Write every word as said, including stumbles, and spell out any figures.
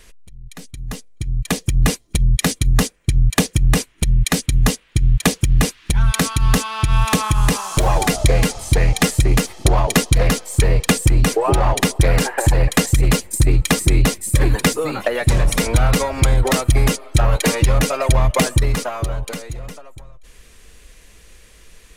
Ella quiere singar conmigo aquí, sabe que yo se lo voy a partir, sabe que yo se lo